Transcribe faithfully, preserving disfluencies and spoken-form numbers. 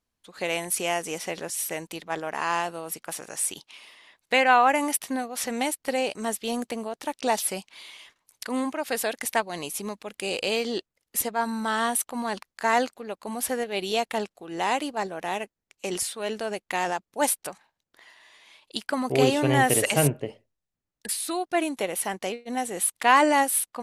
sugerencias y hacerlos sentir valorados y cosas así. Pero ahora en este nuevo semestre, más bien tengo otra clase con un profesor que está buenísimo porque él se va más como al cálculo, cómo se debería calcular y valorar el sueldo de cada puesto. Y como que Uy, hay suena unas, es interesante. súper interesante, hay unas escalas